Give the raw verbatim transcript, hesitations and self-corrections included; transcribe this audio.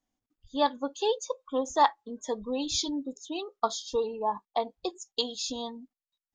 He advocated closer integration between Australia and its Asian